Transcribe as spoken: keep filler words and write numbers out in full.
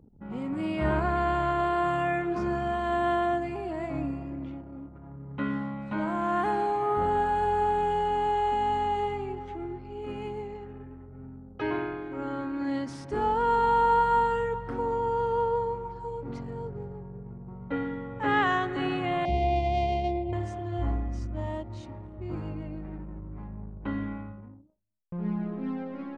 In the arms of the angel, fly away from here, from this dark, cold hotel room, and the endlessness that you fear.